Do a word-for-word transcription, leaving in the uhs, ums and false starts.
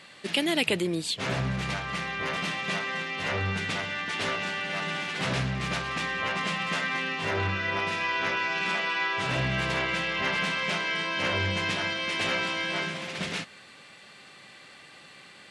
Le Canal Académie.